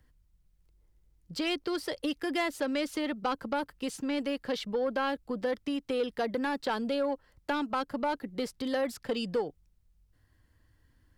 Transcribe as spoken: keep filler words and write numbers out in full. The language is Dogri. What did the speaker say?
जे तुस इक गै समें सिर बक्ख बक्ख किसमें दे खशबोदार कुदरती तेल कड्ढना चांह्‌दे ओ, तां बक्ख बक्ख डिस्टिलर्स खरीदो।